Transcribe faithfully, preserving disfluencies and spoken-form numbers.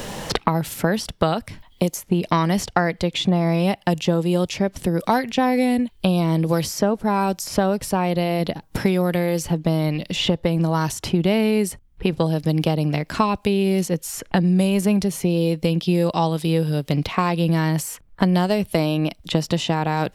Our first book, it's The Honest Art Dictionary, a jovial trip through art jargon, and we're so proud, so excited. Pre-orders have been shipping the last two days. People have been getting their copies. It's amazing to see. Thank you, all of you who have been tagging us. Another thing, just a shout out